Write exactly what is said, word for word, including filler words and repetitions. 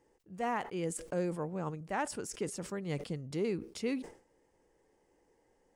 That is overwhelming. That's what schizophrenia can do to you.